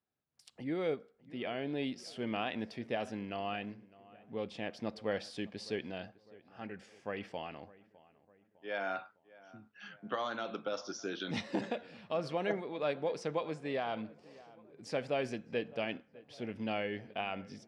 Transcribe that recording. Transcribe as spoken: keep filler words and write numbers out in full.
You were the only swimmer in the two thousand nine World Champs not to wear a super suit in the one hundred free final. Yeah, probably not the best decision. I was wondering, like, what? So, what was the? Um, so, for those that, that don't sort of know, um,